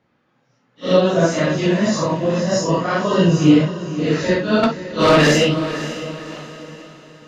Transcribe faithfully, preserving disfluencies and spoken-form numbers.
Todas las canciones compuestas por Paco de Lucía, excepto donde se indique.